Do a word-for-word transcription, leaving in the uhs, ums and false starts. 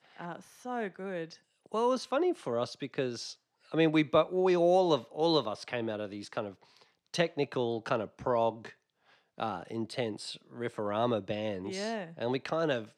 Uh, so good. Well, it was funny for us because I mean we but we all of all of us came out of these kind of technical kind of prog, uh, intense riffarama bands, yeah, and we kind of